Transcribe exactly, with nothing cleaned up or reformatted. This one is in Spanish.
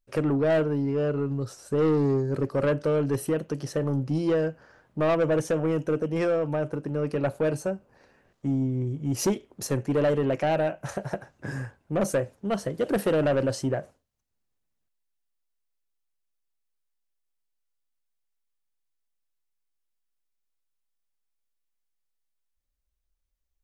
cualquier lugar, de llegar, no sé, recorrer todo el desierto quizá en un día. No, me parece muy entretenido, más entretenido que la fuerza. Y, y sí, sentir el aire en la cara. No sé, no sé, yo prefiero la velocidad.